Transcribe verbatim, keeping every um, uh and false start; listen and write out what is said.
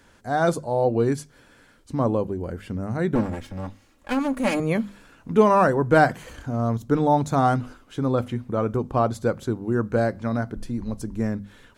As always, it's my lovely wife, Chanel. How you doing, Chanel? I'm okay, and you? I'm doing all right. We're back. Um, it's been a long time. Shouldn't have left you without a dope pod to step to, but we are back. John Appetit once again